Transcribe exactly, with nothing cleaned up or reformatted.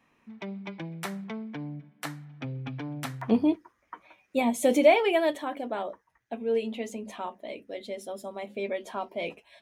Hmm. Yeah, so today we're going to talk about a really interesting topic, which is also my favorite topic.